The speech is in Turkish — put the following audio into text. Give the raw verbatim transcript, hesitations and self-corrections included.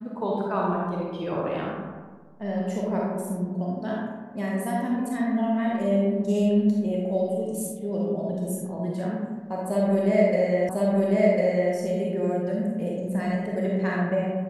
bir koltuk almak gerekiyor oraya. Evet, çok haklısın bu konuda. Yani zaten bir tane normal e, bir gaming e, koltuğu istiyorum. Onu kesin alacağım. Hatta böyle e, hatta böyle e, şeyde gördüm. E, internette böyle pembe